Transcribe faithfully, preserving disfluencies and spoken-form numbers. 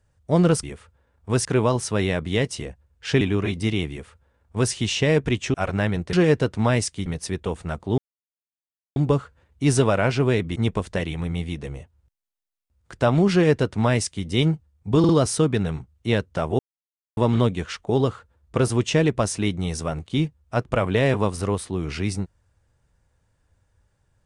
Он, раскрыв, воскрывал свои объятия шевелюрой деревьев, восхищая причудливые орнаменты же этот майскими цветов на клумбах и завораживая неповторимыми видами. К тому же этот майский день был особенным, и оттого во многих школах прозвучали последние звонки, отправляя во взрослую жизнь